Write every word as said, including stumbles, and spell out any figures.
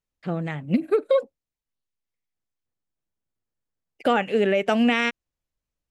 เท่านั้นก่อนอื่นเลยต้องหน้า